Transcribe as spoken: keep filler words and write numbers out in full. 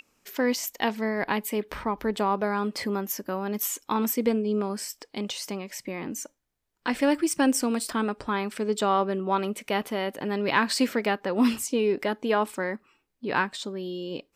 first ever, I'd say, proper job around two months ago, and it's honestly been the most interesting experience. I feel like we spend so much time applying for the job and wanting to get it, and then we actually forget that once you get the offer, you actually